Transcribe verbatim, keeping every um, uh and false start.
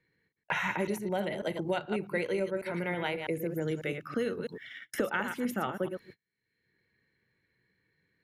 I just love it. Like, what we've greatly overcome in our life is a really big clue. So ask yourself, like,